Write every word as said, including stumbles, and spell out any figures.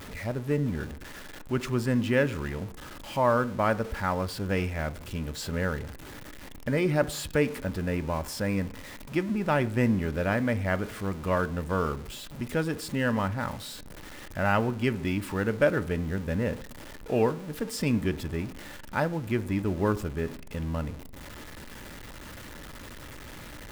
had a vineyard, which was in Jezreel, hard by the palace of Ahab king of Samaria. And Ahab spake unto Naboth, saying, Give me thy vineyard, that I may have it for a garden of herbs, because it's near my house. And I will give thee for it a better vineyard than it. Or, if it seem good to thee, I will give thee the worth of it in money.